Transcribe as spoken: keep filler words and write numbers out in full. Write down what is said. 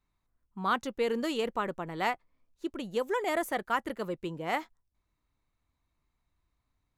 மாற்றுப் பேருந்தும் ஏற்பாடு பண்ணல. இப்படி எவ்ளோ நேரம் சார் காத்திருக்க வைப்பீங்க?